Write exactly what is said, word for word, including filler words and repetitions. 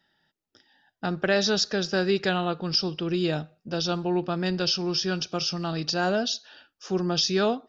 Empreses que es dediquen a la consultoria, desenvolupament de solucions personalitzades, formació